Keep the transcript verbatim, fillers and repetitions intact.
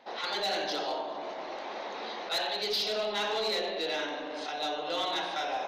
همه دارن جهاد. بعد میگه چرا نباید برن؟ فلولا نفر